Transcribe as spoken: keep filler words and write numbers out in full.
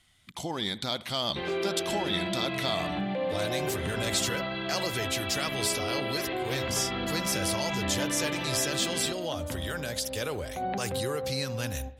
Corient dot com. That's Corient dot com. Planning for your next trip? Elevate your travel style with Quince. Quince has all the jet-setting essentials you'll want for your next getaway, like European linen,